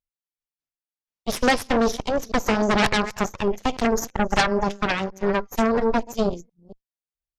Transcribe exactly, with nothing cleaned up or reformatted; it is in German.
Ich möchte mich insbesondere auf das Entwicklungsprogramm der Vereinten Nationen beziehen.